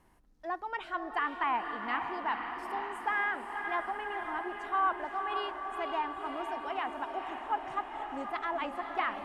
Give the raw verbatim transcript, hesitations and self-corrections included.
แล้วก็มาทำจานแตกอีกนะคือแบบซุ่มซ่ามแล้วก็ไม่มีความรับผิดชอบแล้วก็ไม่ได้แสดงความรู้สึกว่าอยากจะแบบโอ้ขอโทษครับหรือจะอะไรสักอย่าง